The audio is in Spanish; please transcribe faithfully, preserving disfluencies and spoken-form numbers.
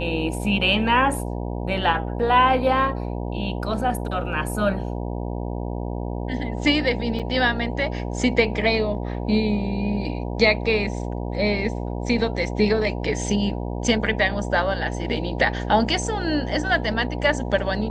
eh, sirenas de la playa y cosas tornasol. Sí, definitivamente sí te creo. Y ya que es, he sido testigo de que sí, siempre te ha gustado la sirenita. Aunque es un, es una temática súper bonita.